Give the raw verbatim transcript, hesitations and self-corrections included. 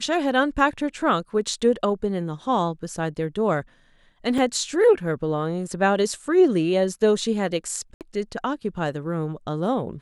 Marcia had unpacked her trunk, which stood open in the hall beside their door, and had strewed her belongings about as freely as though she had expected to occupy the room alone.